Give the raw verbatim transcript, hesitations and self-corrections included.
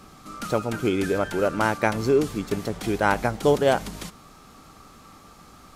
Trong phong thủy thì diện mặt của đạn ma càng giữ thì trấn trạch trừ tà càng tốt đấy ạ.